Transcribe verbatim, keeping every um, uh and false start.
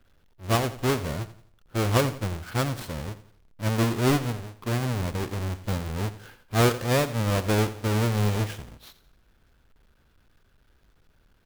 Valkyrja, her husband Shamso, and the aged grandmother in the family are admirable delineations.